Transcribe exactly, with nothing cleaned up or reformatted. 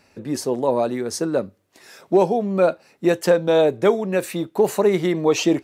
النبي صلى الله عليه وسلم وهم يتمادون في كفرهم وشركهم